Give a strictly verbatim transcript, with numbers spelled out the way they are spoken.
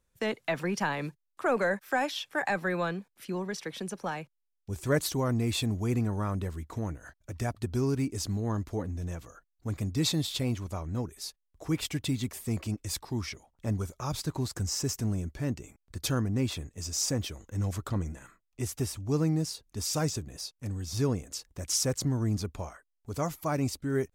Fit every time. Kroger, fresh for everyone. Fuel restrictions apply. With threats to our nation waiting around every corner, adaptability is more important than ever. When conditions change without notice, quick strategic thinking is crucial. And with obstacles consistently impending, determination is essential in overcoming them. It's this willingness, decisiveness, and resilience that sets Marines apart. With our fighting spirit,